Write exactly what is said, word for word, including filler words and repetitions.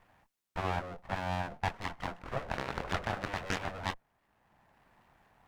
Und äh,